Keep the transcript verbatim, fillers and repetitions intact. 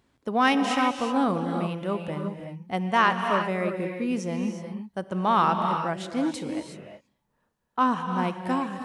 The wine shop alone remained open, and that for a very good reason, that the mob had rushed into it. Ah, my God!